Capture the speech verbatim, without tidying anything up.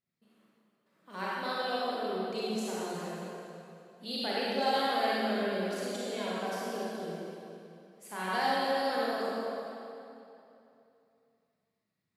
ఆత్మావలోకన దీనికి సమాధానం. ఈ పని ద్వారా మనల్ని మనం విమర్శించుకునే అవకాశం దొరుకుతుంది. సాధారణంగా మనం ఒక